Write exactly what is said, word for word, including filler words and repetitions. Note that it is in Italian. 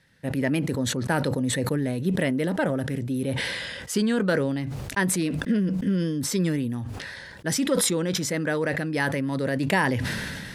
Rapidamente consultato con i suoi colleghi, prende la parola per dire: «Signor Barone, anzi, signorino, la situazione ci sembra ora cambiata in modo radicale.